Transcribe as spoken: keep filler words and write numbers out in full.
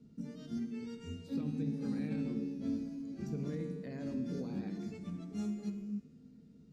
something from Adam to make Adam black.